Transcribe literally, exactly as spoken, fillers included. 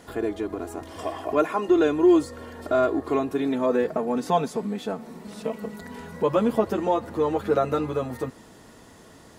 خیلی یک جای برسه. و الحمدلله امروز او کلانترین نهاد افغانستان حساب میشه. و به می خاطر ما کدام وقت لندن بودم گفتم